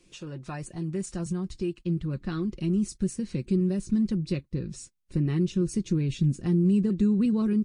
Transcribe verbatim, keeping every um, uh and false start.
financial advice, and this does not take into account any specific investment objectives, financial situations, and neither do we warrant